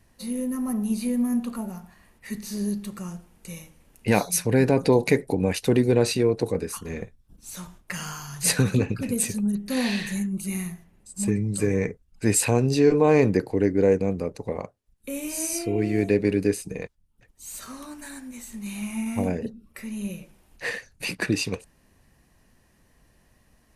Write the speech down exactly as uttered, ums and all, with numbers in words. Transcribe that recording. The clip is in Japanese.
じゅうななまん、にじゅうまんとかが普通とかっていや、聞いそれだと結構、まあ、一人暮らし用とかですね。そっか。じゃあ、そうなん一区でですよ。住むと全然、もっと。全然。で、さんじゅうまん円でこれぐらいなんだとか、そういうレええベルですね。そうなんですね。びっはい。くり。びっくりします。